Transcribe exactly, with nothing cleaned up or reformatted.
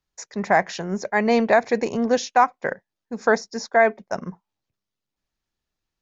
contractions are named after the English doctor who first described them.